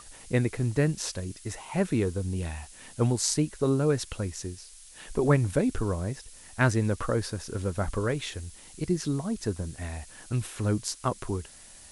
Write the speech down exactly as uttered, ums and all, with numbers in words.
in the condensed state is heavier than the air and will seek the lowest places, but when vaporized, as in the process of evaporation, it is lighter than air and floats upward.